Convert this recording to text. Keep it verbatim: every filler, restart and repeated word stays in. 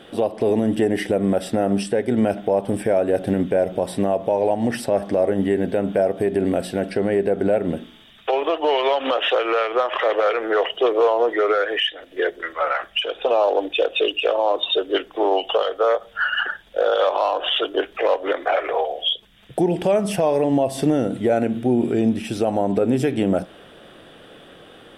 Azatlığının genişlənməsinə, müstəqil mətbuatın fəaliyyətinin bərpasına, bağlanmış saytların yenidən bərpa edilməsinə kömək edə bilərmi? Orada qoyulan məsələlərdən xəbərim yoxdur və ona görə heç nə deyə bilmərəm. Çətin ağlım keçir ki, hansısa bir qurultayda e, hansısa bir problem həll olsun. Qurultayın çağırılmasını, yəni bu indiki zamanda necə qiymət?